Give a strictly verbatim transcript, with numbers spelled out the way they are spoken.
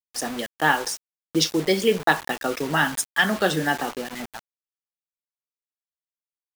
ambientals, discuteix l'impacte que els humans han ocasionat al planeta.